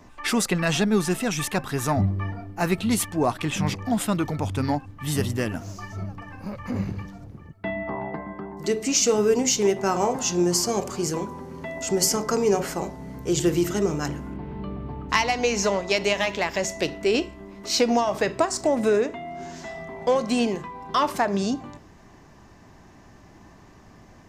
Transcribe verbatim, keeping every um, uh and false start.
chose qu'elle n'a jamais osé faire jusqu'à présent, avec l'espoir qu'elle change enfin de comportement vis-à-vis d'elle. Depuis que je suis revenue chez mes parents, je me sens en prison, je me sens comme une enfant et je le vis vraiment mal. À la maison, il y a des règles à respecter. Chez moi, on ne fait pas ce qu'on veut. On dîne en famille.